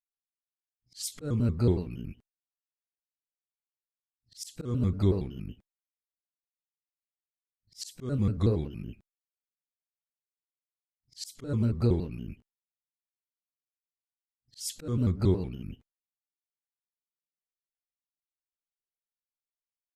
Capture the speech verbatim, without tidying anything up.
Spermagon. Spermagon. Spermagon. Spermagon. Spermagon.